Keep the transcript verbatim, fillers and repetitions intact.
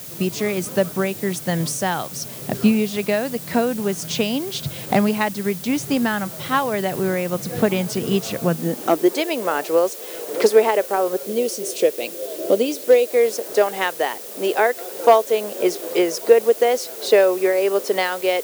feature is the breakers themselves. A few years ago, the code was changed, and we had to reduce the amount of power that we were able to put into each of the dimming modules because we had a problem with nuisance tripping. Well, these breakers don't have that. The arc faulting is, is good with this, so you're able to now get